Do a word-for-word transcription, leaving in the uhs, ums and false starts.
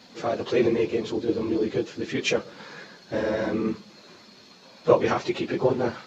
The fact they're playing in eight games will do them really good for the future. Um, but we have to keep it going now.